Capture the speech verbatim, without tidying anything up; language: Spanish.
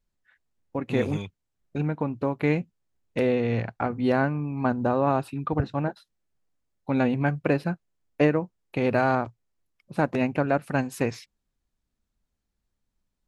porque un- Ujú. él me contó que eh, habían mandado a cinco personas con la misma empresa, pero que era, o sea, tenían que hablar francés.